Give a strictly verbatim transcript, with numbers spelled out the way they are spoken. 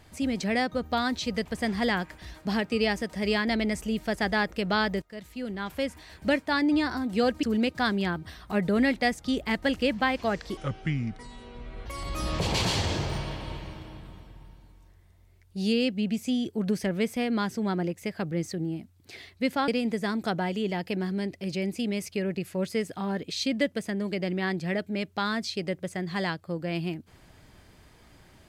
में झड़प, पांच शिद्दत पसंद हलाक। भारतीय रियासत हरियाणा में नस्ली फसादात के बाद कर्फ्यू नाफिज, बरतानिया यूरोपीय सूल में कामयाब और डोनाल्ड टस्क की एप्पल के बायकॉट की अपील। ये बीबीसी उर्दू सर्विस है। मासूमा मलिक से खबरें सुनिए। विफाक इंतजाम कबायली इलाके महमद एजेंसी में सिक्योरिटी फोर्सेस और शिद्दत पसंदों के दरमियान झड़प में पांच शिद्दत पसंद हलाक हो गए हैं।